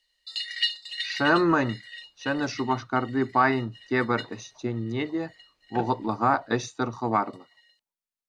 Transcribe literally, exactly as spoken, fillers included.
Шӗммӗн ҫӗнӗ Шупашкарти пайӗн тепӗр ӗҫченне те вӑхӑтлӑха ӗҫсӗр хӑварнӑ.